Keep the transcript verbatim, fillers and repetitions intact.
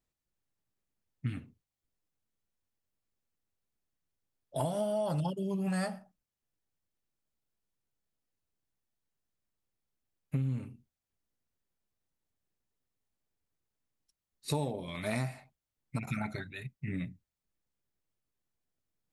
うん。ああ、なるほどね。うん。そうね。なかなかね。うん。